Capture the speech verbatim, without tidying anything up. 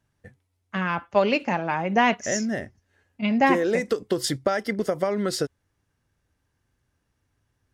Α, πολύ καλά, εντάξει. Ε, ναι. Εντάξει. Και λέει το, το τσιπάκι που θα βάλουμε σε